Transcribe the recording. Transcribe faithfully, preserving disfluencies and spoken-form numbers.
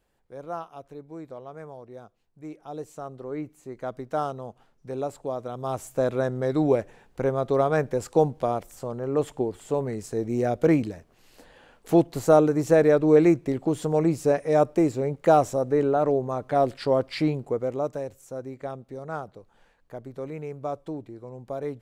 verrà attribuito alla memoria di Alessandro Izzi, capitano della squadra Master M due, prematuramente scomparso nello scorso mese di aprile. Futsal di Serie A due Elite, il C U S Molise è atteso in casa della Roma calcio a cinque per la terza di campionato. Capitolini imbattuti con un pareggio